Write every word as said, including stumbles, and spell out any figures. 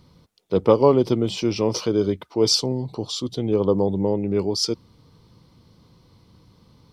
La parole est à Monsieur Jean-Frédéric Poisson, pour soutenir l'amendement numéro sept.